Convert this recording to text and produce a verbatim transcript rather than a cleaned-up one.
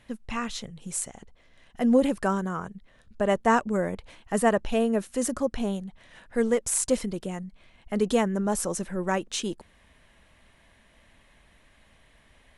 of passion," he said, and would have gone on, but at that word, as at a pang of physical pain, her lips stiffened again, and again the muscles of her right cheek